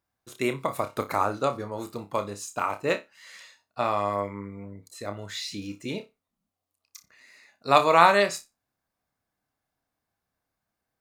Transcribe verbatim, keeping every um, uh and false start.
Il tempo ha fatto caldo, abbiamo avuto un po' d'estate, uhm, siamo usciti. Lavorare s